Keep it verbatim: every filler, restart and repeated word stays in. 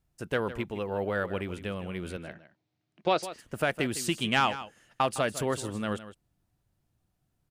that there were people that were aware of what he was doing when he was in there. Plus, the fact that he was seeking out outside sources when there was